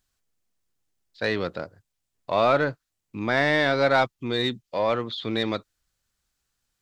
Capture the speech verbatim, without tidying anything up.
सही बता रहे। और मैं, अगर आप मेरी और सुने मत,